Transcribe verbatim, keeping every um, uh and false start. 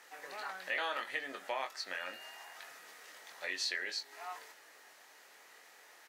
Hang on, I'm hitting the box, man. Are you serious?